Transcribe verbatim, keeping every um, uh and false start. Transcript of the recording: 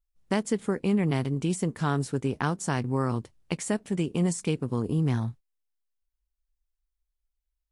That's it for internet and decent comms with the outside world, except for the inescapable email.